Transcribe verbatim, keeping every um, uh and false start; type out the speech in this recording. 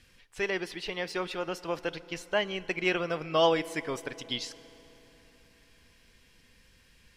Цели обеспечения всеобщего доступа в Таджикистане интегрированы в новый цикл стратегических